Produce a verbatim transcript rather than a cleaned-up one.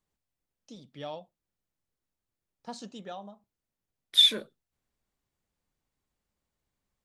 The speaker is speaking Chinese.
地标，它是地标吗？是。